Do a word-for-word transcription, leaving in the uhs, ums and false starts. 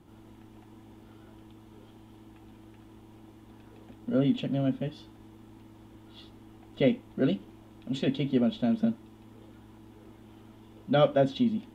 Really? You check me on my face? Okay, really? I'm just gonna kick you a bunch of times then. Nope, that's cheesy.